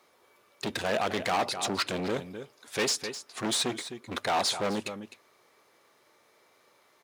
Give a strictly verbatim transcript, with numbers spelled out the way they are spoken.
Die drei Aggregatzustände, fest, flüssig und gasförmig,